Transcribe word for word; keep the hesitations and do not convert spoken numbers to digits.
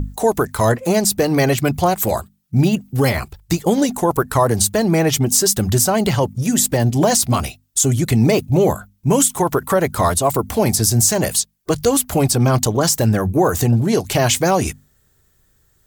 corporate card, and spend management platform. Meet Ramp, the only corporate card and spend management system designed to help you spend less money so you can make more. Most corporate credit cards offer points as incentives, but those points amount to less than their worth in real cash value.